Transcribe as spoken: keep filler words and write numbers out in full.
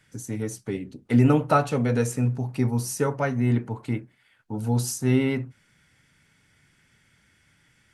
esse respeito. Ele não tá te obedecendo porque você é o pai dele, porque você